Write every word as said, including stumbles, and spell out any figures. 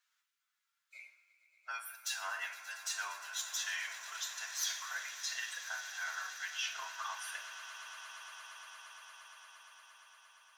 Over time, Matilda's tomb was desecrated and her original coffin